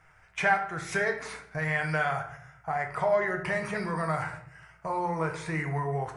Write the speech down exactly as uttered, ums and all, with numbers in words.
chapter six, and uh, I call your attention. We're going to, oh, let's see where we'll